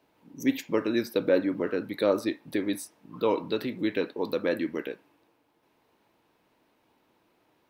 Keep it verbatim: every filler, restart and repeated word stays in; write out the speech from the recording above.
which button is the menu button, because it, there is no, nothing written on the menu button.